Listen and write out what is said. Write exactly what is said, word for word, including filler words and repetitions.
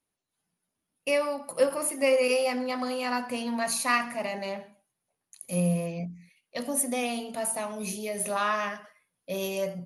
Eu eu considerei a minha mãe ela tem uma chácara, né, eh, eu considerei em passar uns dias lá, eh,